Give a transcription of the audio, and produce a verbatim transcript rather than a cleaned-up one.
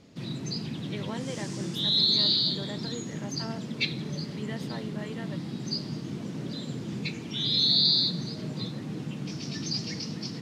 Hegoalderako luzapenean, lorategi terraza bat Bidasoa ibaira bertatik.